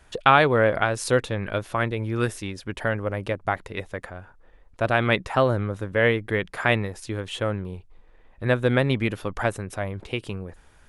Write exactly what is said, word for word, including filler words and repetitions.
I were as certain of finding Ulysses returned when I get back to Ithaca, that I might tell him of the very great kindness you have shown me, and of the many beautiful presents I am taking with